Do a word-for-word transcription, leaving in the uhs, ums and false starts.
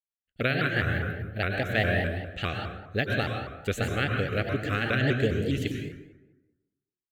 ร้านอาหารร้านกาแฟผับและคลับจะสามารถเปิดรับลูกค้าได้ไม่เกินยี่สิบ